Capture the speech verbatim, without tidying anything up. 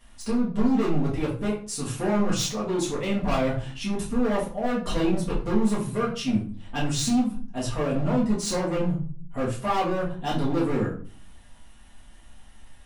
Still brooding with the effects of former struggles for empire, she would throw off all claims but those of virtue, and receive as her anointed sovereign her father and deliverer.